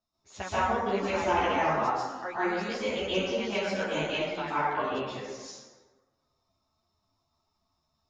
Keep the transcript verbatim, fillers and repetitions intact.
Several nucleoside analogues are used in anti-cancer and antiviral agents.